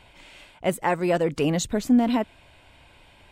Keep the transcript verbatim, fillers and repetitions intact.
as every other Danish person that had